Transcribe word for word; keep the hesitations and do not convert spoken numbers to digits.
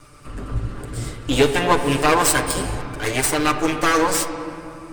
Y yo tengo apuntados aquí, ahí están apuntados